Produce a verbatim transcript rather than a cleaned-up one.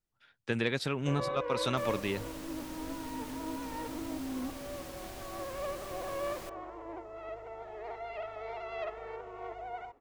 Tendría que ser una sola persona por día.